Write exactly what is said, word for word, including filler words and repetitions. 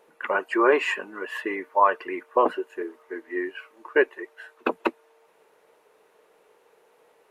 "Graduation" received widely positive reviews from critics.